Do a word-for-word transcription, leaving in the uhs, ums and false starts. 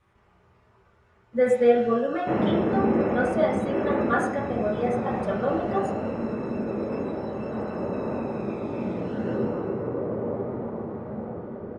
Desde el volumen quinto no se asignan más categorías taxonómicas.